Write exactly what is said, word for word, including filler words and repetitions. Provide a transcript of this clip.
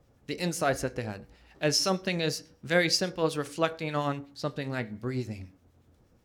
the insights that they had, as something as very simple as reflecting on something like breathing.